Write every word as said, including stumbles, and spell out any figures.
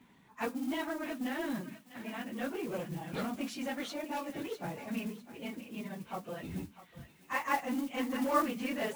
I never would have known. I mean, I, nobody would have known. I don't think she's ever shared that with anybody. I mean, in, you know, in public. I, I, and, and the more we do this,